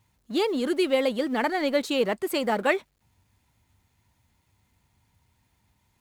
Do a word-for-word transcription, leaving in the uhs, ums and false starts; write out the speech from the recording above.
ஏன் இறுதி வேளையில் நடன நிகழ்ச்சியை ரத்து செய்தார்கள்?